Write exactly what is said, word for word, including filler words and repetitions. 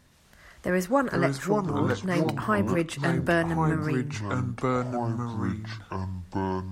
There is one there electoral is one ward named Highbridge and Burnham Marine.